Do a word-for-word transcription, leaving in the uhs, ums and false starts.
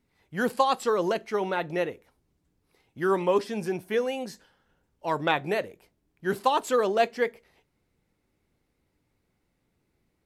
Your thoughts are electromagnetic. Your emotions and feelings are magnetic. Your thoughts are electric.